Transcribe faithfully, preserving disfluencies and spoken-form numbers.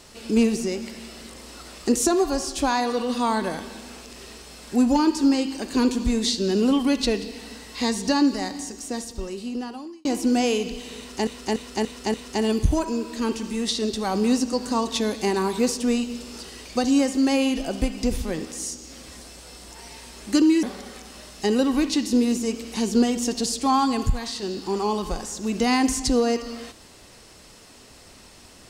music, and some of us try a little harder. We want to make a contribution, and Little Richard has done that successfully. He not only has made an, an, an, an, an important contribution to our musical culture and our history, but he has made a big difference. Good music, and Little Richard's music has made such a strong impression on all of us. We dance to it.